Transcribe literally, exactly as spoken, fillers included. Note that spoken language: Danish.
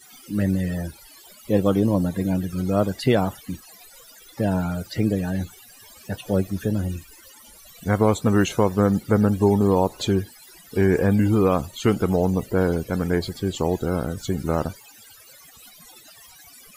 Men øh, jeg kan godt indrømme, at dengang det blev lørdag til aften, der tænker jeg, jeg tror ikke, vi finder hende. Jeg var også nervøs for, hvad, hvad man vågnede op til øh, af nyheder søndag morgen, da, da man lagde sig til at sove der sent lørdag.